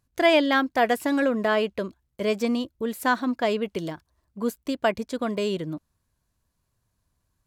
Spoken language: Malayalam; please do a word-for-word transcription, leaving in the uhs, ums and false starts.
ഇത്രയെല്ലാം തടസ്സങ്ങളുണ്ടായിട്ടും രജനി ഉത്സാഹം കൈവിട്ടില്ല, ഗുസ്തി പഠിച്ചുകൊണ്ടേയിരുന്നു.